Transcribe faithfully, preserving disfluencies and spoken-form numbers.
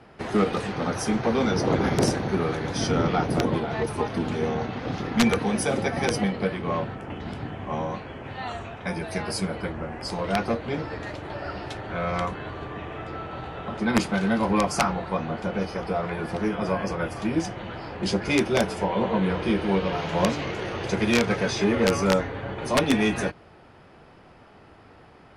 Kört a fut a nagy színpadon, ez majd egészen különleges látványvilágot fog tudni a, mind a koncertekhez, mind pedig a, a, egyébként a szünetekben szolgáltatni. Uh, aki nem ismeri meg, ahol a számok vannak, tehát egy, kettő, három, négy, öt, hat, az a, az a led fríz, és a két led fal, ami a két oldalán van, csak egy érdekesség, ez, ez annyi négyzet